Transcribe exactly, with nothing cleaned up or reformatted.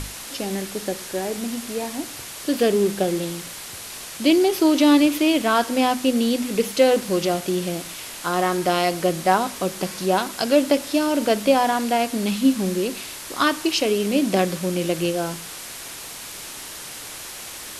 Channel को subscribe नहीं किया है तो ज़रूर कर लें। दिन में सो जाने से रात में आपकी नींद डिस्टर्ब हो जाती है। आरामदायक गद्दा और तकिया, अगर तकिया और गद्दे आरामदायक नहीं होंगे तो आपके शरीर में दर्द होने लगेगा।